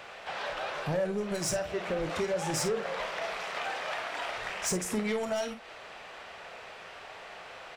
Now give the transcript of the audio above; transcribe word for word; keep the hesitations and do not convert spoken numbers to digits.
¿Hay algún mensaje que me quieras decir? ¿Se extinguió un alma?